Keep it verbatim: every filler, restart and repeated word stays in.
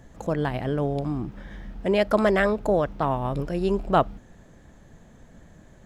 คนหลายอารมณ์อันเนี้ยก็มานั่งโกรธต่อมันก็ยิ่งแบบ